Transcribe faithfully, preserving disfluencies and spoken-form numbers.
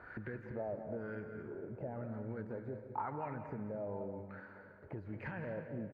bits about the cabin in the woods. I just, I wanted to know, because we kind of, we